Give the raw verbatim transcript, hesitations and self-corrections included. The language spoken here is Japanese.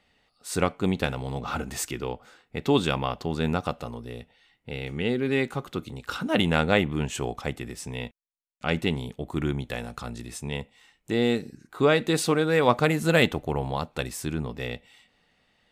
スラックみたいなものがあるんですけど、当時はまあ当然なかったので、えー、メールで書くときにかなり長い文章を書いてですね、相手に送るみたいな感じですね。で、加えてそれで分かりづらいところもあったりするので、